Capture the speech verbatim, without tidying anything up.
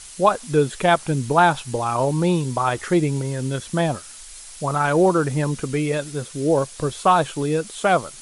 What does Captain Blastblow mean by treating me in this manner, when I ordered him to be at this wharf precisely at seven?